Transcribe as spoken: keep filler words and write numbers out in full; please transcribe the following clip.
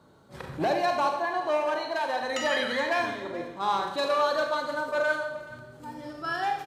ਲੈ ਯਾ ਦਾਤੇ ਨੂੰ ਦੋ ਵਾਰੀ ਕਰਾ ਦਿਆ ਕਰੀ ਦਿਹਾੜੀ ਦੇਗਾ। ਹਾਂ ਚਲੋ ਆ ਜਾਓ ਪੰਜ ਨੰਬਰ।